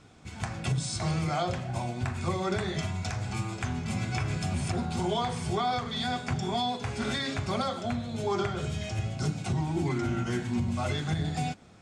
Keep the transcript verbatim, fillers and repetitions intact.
Ça abandonné. Faut trois fois rien pour entrer dans la ronde de tous les mal-aimés.